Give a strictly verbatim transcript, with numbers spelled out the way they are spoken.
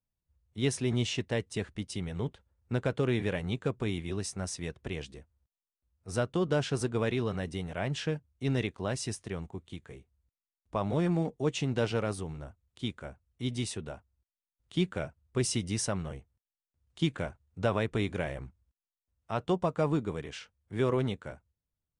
Если не считать тех пяти минут, на которые Вероника появилась на свет прежде. Зато Даша заговорила на день раньше и нарекла сестренку Кикой. По-моему, очень даже разумно. Кика, иди сюда. Кика, посиди со мной. Кика, давай поиграем. А то пока выговоришь, Вероника.